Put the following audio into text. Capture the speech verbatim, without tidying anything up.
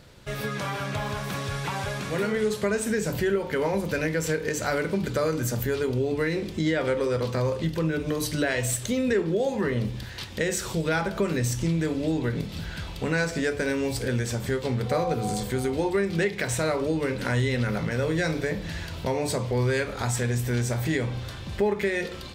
Bueno amigos, para este desafío lo que vamos a tener que hacer es haber completado el desafío de Wolverine y haberlo derrotado y ponernos la skin de Wolverine. Es jugar con la skin de Wolverine. Una vez que ya tenemos el desafío completado de los desafíos de Wolverine, de cazar a Wolverine ahí en Alameda Aullante, vamos a poder hacer este desafío. Porque